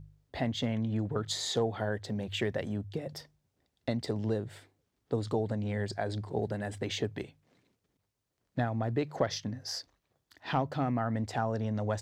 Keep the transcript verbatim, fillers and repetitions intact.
pension you worked so hard to make sure that you get, and to live those golden years as golden as they should be. Now, my big question is, how come our mentality in the West